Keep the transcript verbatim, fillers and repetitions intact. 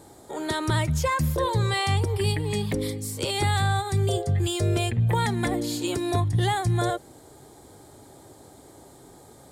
Una machafu mengi sioni, nimekwama shimo la